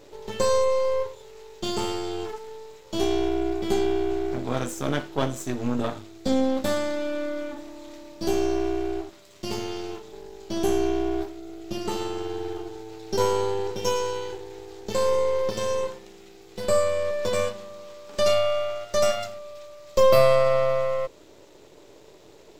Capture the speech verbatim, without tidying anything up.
Agora só na corda segunda, ó.